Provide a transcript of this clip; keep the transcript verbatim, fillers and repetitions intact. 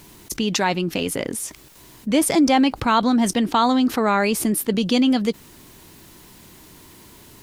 speed driving phases. This endemic problem has been following Ferrari since the beginning of the